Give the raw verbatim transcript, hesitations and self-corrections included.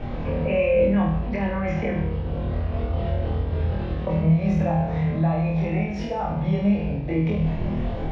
Eh, no, ya no es tiempo. Ministra, ¿la injerencia viene de qué?